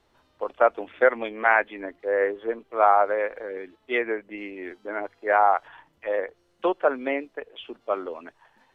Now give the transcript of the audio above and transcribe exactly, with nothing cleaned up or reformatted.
portato un fermo immagine che è esemplare, eh, il piede di Benatia è totalmente sul pallone.